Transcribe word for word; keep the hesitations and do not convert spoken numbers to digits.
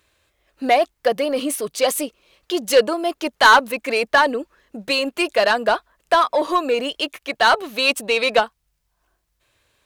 ਮੈਂ ਕਦੇ ਨਹੀਂ ਸੋਚਿਆ ਸੀ ਕੀ ਜਦੋਂ ਮੈਂ ਕਿਤਾਬ ਵਿਕਰੇਤਾ ਨੂੰ ਬੇਨਤੀ ਕਰਾਂਗਾ ਤਾਂ ਉਹ ਮੇਰੀ ਇੱਕ ਕਿਤਾਬ ਵੇਚ ਦੇਵੇਗਾ!